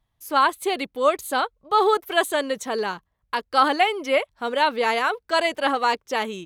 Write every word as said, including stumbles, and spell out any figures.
स्वास्थ्य रिपोर्टसँ बहुत प्रसन्न छलाह आ कहलनि जे हमरा व्यायाम करैत रहबाक चाही।